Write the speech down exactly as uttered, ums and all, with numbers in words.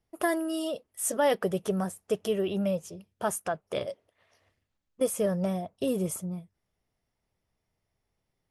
簡単に素早くできます。できるイメージ。パスタって。ですよね。いいですね。